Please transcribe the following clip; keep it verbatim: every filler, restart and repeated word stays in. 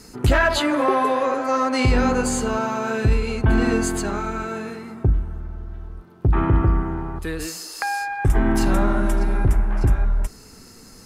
Catch you all on the other side this time. This time.